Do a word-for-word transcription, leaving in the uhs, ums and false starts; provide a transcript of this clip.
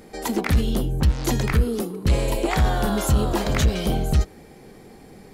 To the beat, to the groove. Let me see your body dress.